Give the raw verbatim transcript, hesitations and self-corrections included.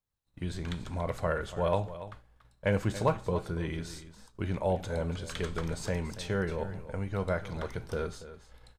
using modifier as well. And if we select both of these, we can Alt M and just give them the same material. And we go back and look at this.